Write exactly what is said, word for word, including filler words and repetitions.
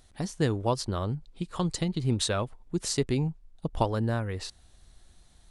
As there was none, he contented himself with sipping Apollinaris.